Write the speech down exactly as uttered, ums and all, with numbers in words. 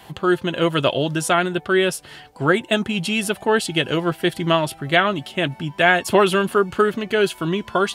improvement over the old design of the Prius. Great M P Gs, of course. You get over fifty miles per gallon. You can't beat that. As far as room for improvement goes, for me personally,